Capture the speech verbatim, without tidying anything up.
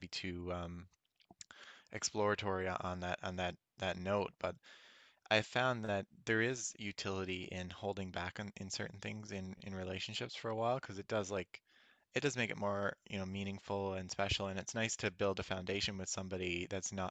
be too um, exploratory on that on that that note, but I found that there is utility in holding back on in certain things in in relationships for a while because it does like it does make it more, you know, meaningful and special, and it's nice to build a foundation with somebody that's not